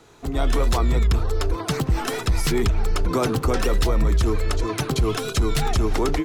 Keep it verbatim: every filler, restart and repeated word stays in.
See, God, God, that boy, my cho, cho, cho, cho, cho.